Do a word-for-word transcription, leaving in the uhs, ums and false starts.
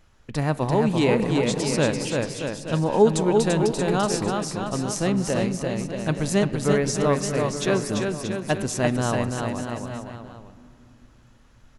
to have a whole year in which to search, and were all to return to the castle on the same day and present the various logs they had chosen at the same hour.